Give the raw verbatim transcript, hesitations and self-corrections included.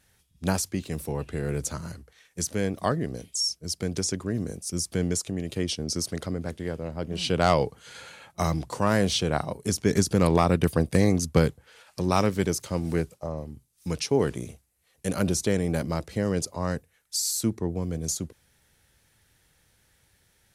not speaking for a period of time. It's been arguments. It's been disagreements. It's been miscommunications. It's been coming back together, hugging mm. shit out, um, crying shit out. It's been it's been a lot of different things, but a lot of it has come with um, maturity and understanding that my parents aren't superwoman and super